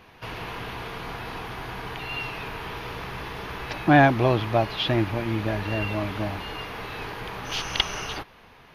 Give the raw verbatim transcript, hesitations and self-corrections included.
My air blows about the same as what you guys have on it going.